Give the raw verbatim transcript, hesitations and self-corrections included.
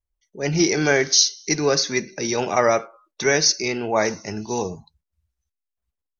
When he emerged, it was with a young Arab dressed in white and gold.